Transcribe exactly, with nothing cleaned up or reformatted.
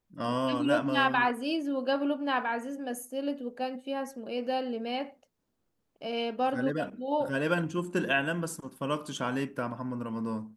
اه، جابوا لا لبنى عبد ما. العزيز، وجابوا لبنى عبد العزيز مثلت، وكان فيها اسمه ايه ده اللي مات، آه برضو غالبا جابوه. غالبا شفت الاعلان بس ما اتفرجتش عليه بتاع محمد رمضان.